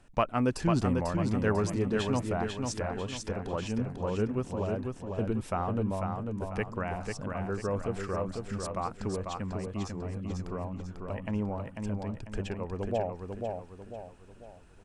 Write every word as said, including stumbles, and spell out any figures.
But on the Tuesday on the morning, Tuesday there was the additional fact established that a bludgeon loaded with lead had been found among the thick grass and undergrowth of shrubs in the spot to which it might easily have been thrown by anyone attempting to pitch it over the wall.